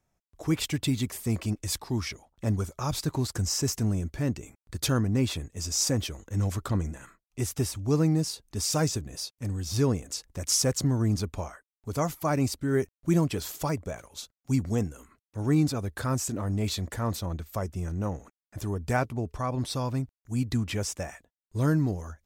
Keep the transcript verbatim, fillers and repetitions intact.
Quick strategic thinking is crucial, and with obstacles consistently impending, determination is essential in overcoming them. It's this willingness, decisiveness, and resilience that sets Marines apart. With our fighting spirit, we don't just fight battles, we win them. Marines are the constant our nation counts on to fight the unknown. And through adaptable problem solving, we do just that. Learn more